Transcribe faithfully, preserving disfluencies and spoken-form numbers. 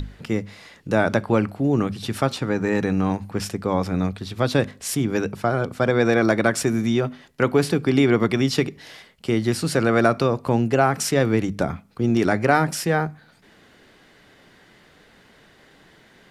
che da, da qualcuno che ci faccia vedere, no, queste cose, no? Che ci faccia, sì, ved- fa- fare vedere la grazia di Dio, però questo equilibrio, perché dice che, che Gesù si è rivelato con grazia e verità, quindi la grazia